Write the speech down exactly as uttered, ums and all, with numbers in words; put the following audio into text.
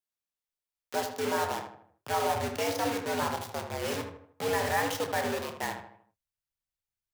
L'estimava, però la riquesa li donava sota ell una gran superioritat.